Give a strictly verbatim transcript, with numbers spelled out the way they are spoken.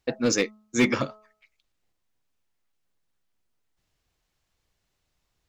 No sé, sí, como-